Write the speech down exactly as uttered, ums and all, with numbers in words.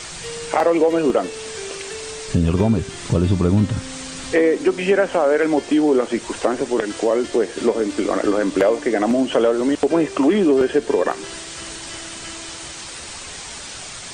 Harold Gómez Durán. Señor Gómez, ¿cuál es su pregunta? Eh, yo quisiera saber el motivo y las circunstancias por el cual pues los, emple los empleados que ganamos un salario mínimo somos excluidos de ese programa.